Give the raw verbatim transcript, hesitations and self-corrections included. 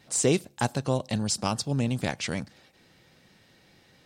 Safe, ethical, and responsible manufacturing.